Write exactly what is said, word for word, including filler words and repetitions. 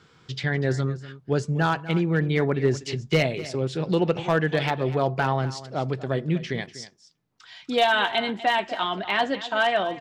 vegetarianism was not anywhere near what it is today. So it's a little bit harder to have a well-balanced uh, with the right nutrients. Yeah, and in fact, um, as a child,